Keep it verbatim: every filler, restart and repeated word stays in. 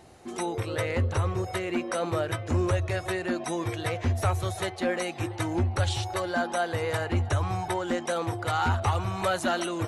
फूक ले थामू तेरी कमर धुएं के फिर घूट ले, सांसों से चढ़ेगी तू कश तो लगा ले, अरे दम बोले दम का हम मजा लूट